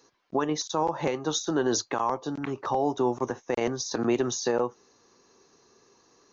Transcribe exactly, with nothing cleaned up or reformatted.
When he saw Henderson in his garden he called over the fence and made himself